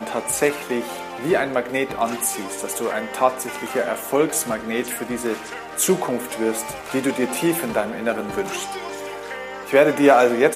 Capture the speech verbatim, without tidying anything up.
tatsächlich wie ein Magnet anziehst, dass du ein tatsächlicher Erfolgsmagnet für diese Zukunft wirst, die du dir tief in deinem Inneren wünschst. Ich werde dir also jetzt